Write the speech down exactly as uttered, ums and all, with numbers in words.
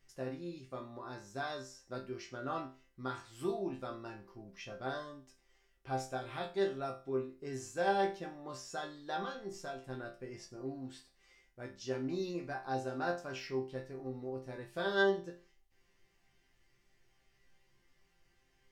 مستریح و معزز و دشمنان مخذول و منکوب شوند، پس در حق رب العزه که مسلماً سلطنت به اسم اوست و جمیع به عظمت و شوکت او معترفند،